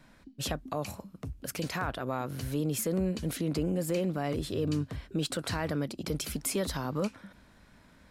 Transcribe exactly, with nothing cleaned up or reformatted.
Ich habe auch, das klingt hart, aber wenig Sinn in vielen Dingen gesehen, weil ich eben mich total damit identifiziert habe.